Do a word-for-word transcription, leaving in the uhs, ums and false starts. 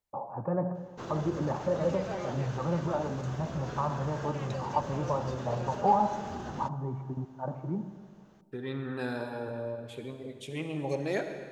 هبقى لك قصدي الاحترق ده يعني مش بالك بقى من الناس اللي بتعرف اللي هي تقول لي الصحافه دي بقى يعني بقوها واحده زي شيرين، عارف شيرين؟ شيرين آه، شيرين شيرين المغنية.